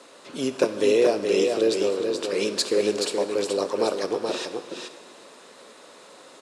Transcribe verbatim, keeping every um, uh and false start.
i també amb vehicles dels veïns que venen dels pobles de la comarca.